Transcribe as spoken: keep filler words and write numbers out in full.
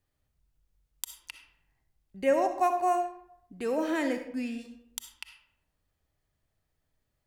Ɖewo kɔkɔ, ɖewo hã le kpui.